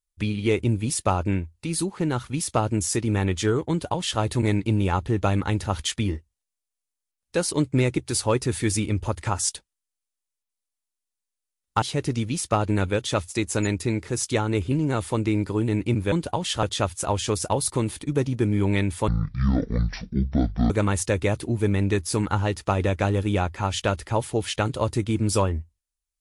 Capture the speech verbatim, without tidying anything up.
Immobilie in Wiesbaden, die Suche nach Wiesbadens City Manager und Ausschreitungen in Neapel beim Eintracht-Spiel. Das und mehr gibt es heute für Sie im Podcast. Ich hätte die Wiesbadener Wirtschaftsdezernentin Christiane Hinninger von den Grünen im Wir- und Ausschreitschaftsausschuss Auskunft über die Bemühungen von ihr und Oberbürgermeister Gerd-Uwe Mende zum Erhalt beider Galeria Karstadt Kaufhof-Standorte geben sollen.